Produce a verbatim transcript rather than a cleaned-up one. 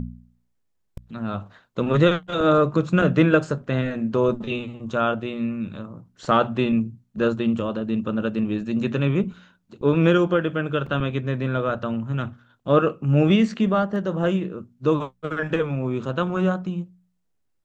हाँ, तो मुझे अ, कुछ ना दिन लग सकते हैं, दो दिन, चार दिन, अ, सात दिन, दस दिन, चौदह दिन, पंद्रह दिन, बीस दिन, जितने भी। वो मेरे ऊपर डिपेंड करता है मैं कितने दिन लगाता हूँ, है ना। और मूवीज की बात है तो भाई, दो घंटे में मूवी खत्म हो जाती है।